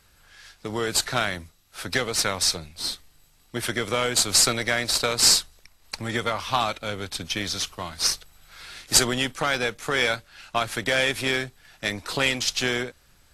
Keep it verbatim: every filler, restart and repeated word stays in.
the words came, forgive us our sins. We forgive those who have sinned against us, and we give our heart over to Jesus Christ. He said, when you pray that prayer, I forgave you and cleansed you